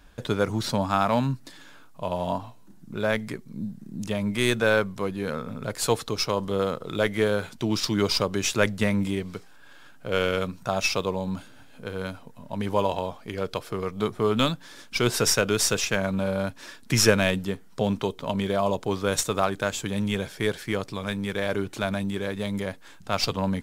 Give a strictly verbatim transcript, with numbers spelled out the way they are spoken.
kétezer-huszonhárom a leggyengédebb, vagy legszoftosabb, legtúlsúlyosabb és leggyengébb társadalom, ami valaha élt a Földön, és összeszed összesen tizenegy pontot, amire alapozza ezt az állítást, hogy ennyire férfiatlan, ennyire erőtlen, ennyire gyenge társadalom még